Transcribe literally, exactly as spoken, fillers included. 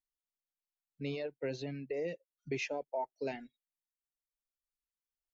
Near present-day Bishop Auckland.